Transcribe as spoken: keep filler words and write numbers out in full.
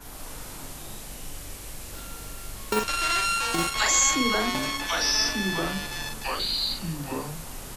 Спасибо. Спасибо. Спасибо.